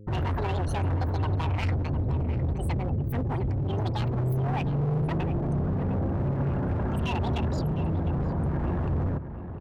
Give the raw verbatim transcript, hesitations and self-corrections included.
And that already shows that it's going to be better around. Because some of them, at some point, you're going to get them slower again. Some of them, it's kind of nature.